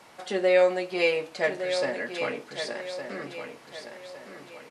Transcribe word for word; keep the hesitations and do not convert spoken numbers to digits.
After they only gave ten percent or twenty percent or twenty percent.